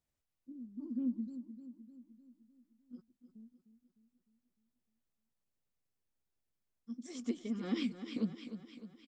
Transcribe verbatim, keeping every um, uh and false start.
ついていけない。